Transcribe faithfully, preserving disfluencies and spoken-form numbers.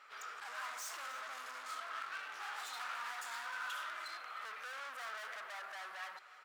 The things I like about that